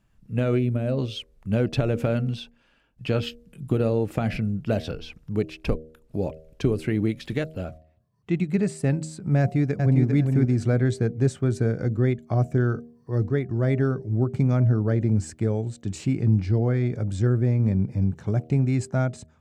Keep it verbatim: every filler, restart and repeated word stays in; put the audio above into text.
No emails, no telephones, just good old-fashioned letters, which took, what, two or three weeks to get there. Did you get a sense, Matthew, that Matthew, when you read when through you... these letters that this was a, a great author or a great writer working on her writing skills? Did she enjoy observing and, and collecting these thoughts?